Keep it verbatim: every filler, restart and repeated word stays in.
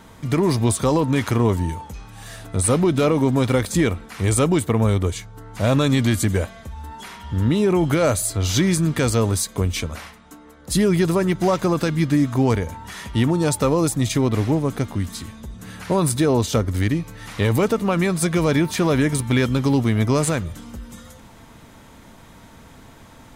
дружбу с холодной кровью. Забудь дорогу в мой трактир и забудь про мою дочь. Она не для тебя». Мир угас, жизнь казалась кончена. Тил едва не плакал от обиды и горя. Ему не оставалось ничего другого, как уйти. Он сделал шаг к двери, и в этот момент заговорил человек с бледно-голубыми глазами.